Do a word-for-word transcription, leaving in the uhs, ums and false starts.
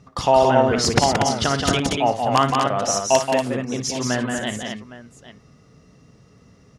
call and response, chanting of mantras, often with instruments and